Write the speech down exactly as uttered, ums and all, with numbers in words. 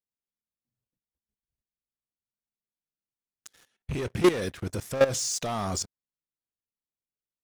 He appeared with the first stars